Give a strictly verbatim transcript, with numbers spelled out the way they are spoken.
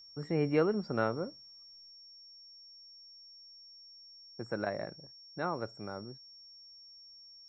Nasıl hediye alır mısın abi? Mesela yani. Ne alırsın abi?